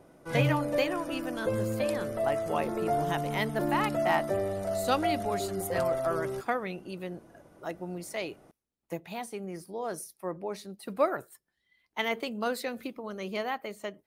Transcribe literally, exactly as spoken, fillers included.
They don't they don't even understand like why people have it. And the fact that so many abortions now are, are occurring, even like when we say they're passing these laws for abortion to birth. And I think most young people, when they hear that, they said,